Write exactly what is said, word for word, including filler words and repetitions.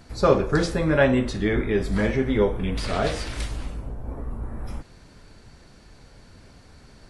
So the first thing that I need to do is measure the opening size.